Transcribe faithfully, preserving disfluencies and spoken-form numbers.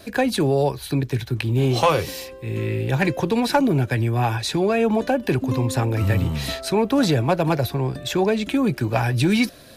会長を務めている時に、はいえー、やはり子どもさんの中には障害を持たれている子どもさんがいたり、うん、その当時はまだまだその障害児教育が充実